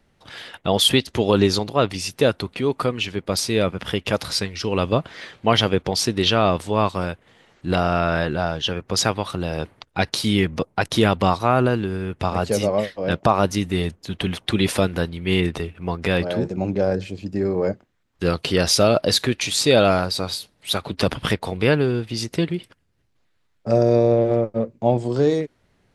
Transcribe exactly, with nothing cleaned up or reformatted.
Ensuite, pour les endroits à visiter à Tokyo, comme je vais passer à peu près quatre cinq jours là-bas, moi j'avais pensé déjà à voir euh, la, la, j'avais pensé à voir le Aki, Akihabara, là, le paradis, Akihabara, le ouais. paradis des, de, de- tous les fans d'anime, des mangas et Ouais, tout. des mangas, des jeux vidéo, ouais. Donc il y a ça. Est-ce que tu sais, à la, ça, ça coûte à peu près combien le visiter, lui? Euh, En vrai.